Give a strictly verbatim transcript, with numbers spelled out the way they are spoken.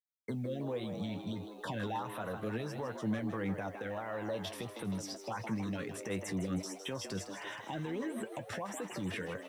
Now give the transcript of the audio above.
in one way you, you kind of laugh at it, but it is worth remembering that there are alleged victims back in the United States who want justice. And there is a prosecutor